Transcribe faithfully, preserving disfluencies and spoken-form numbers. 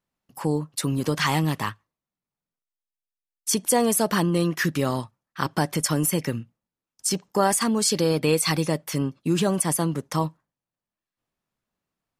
고 종류도 다양하다. 직장에서 받는 급여, 아파트 전세금, 집과 사무실의 내 자리 같은 유형 자산부터